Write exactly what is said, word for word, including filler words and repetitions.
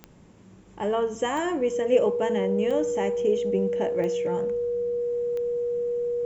Alonza recently opened a new Saltish Beancurd restaurant